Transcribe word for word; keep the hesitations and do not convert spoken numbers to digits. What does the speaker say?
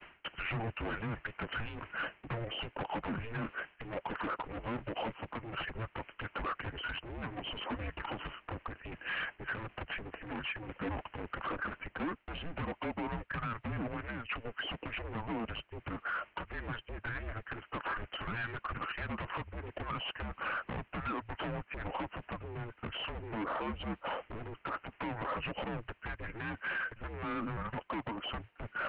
جرت عليه بتفهيم بوثيقة قضائية الموقف الاحتمالات بخاصة من خلال تطبيق الأحكام السجنية المنصوص عليه بخصوص التوقيفين بسبب تدشين اثنين وعشرين من طرق توقيفات الارتكاب. تزيد الرقابة لو كان البيع ولا نشوف في سوق الجملة ظاهرة جديدة قديمة جديدة هي اللي كانت تفرط هي لكن الخيانة تفرط من كل أشكال والطريقة المتواترة وخاصة من السوق من الحاجة ومن تحت الطاولة حاجة أخرى وبالتالي هنا لما الرقابة أشد